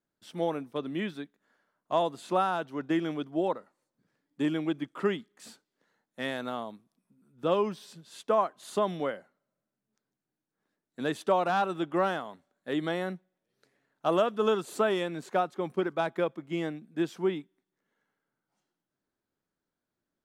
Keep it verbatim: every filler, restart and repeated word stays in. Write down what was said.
this morning for the music, all the slides were dealing with water, dealing with the creeks. And um, those start somewhere. And they start out of the ground. Amen? I love the little saying, and Scott's going to put it back up again this week.